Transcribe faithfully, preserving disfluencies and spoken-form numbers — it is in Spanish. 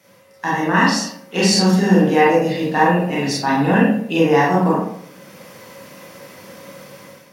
Además, es socio del diario digital El Español, ideado por